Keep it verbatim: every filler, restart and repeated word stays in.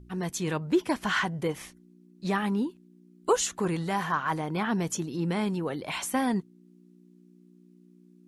نعمة ربك فحدث، يعني اشكر الله على نعمة الإيمان والإحسان